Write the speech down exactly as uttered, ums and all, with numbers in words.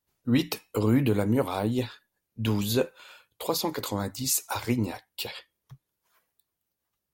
huit rue de la Muraille, douze, trois cent quatre-vingt-dix à Rignac